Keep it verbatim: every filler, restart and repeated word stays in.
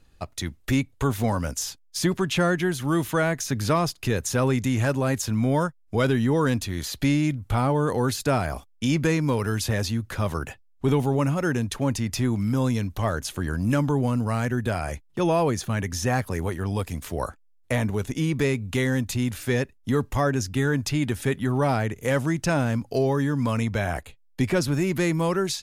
up to peak performance. Superchargers, roof racks, exhaust kits, L E D headlights, and more. Whether you're into speed, power, or style, eBay Motors has you covered. With over one hundred twenty-two million parts for your number one ride or die, you'll always find exactly what you're looking for. And with eBay Guaranteed Fit, your part is guaranteed to fit your ride every time or your money back. Because with eBay Motors,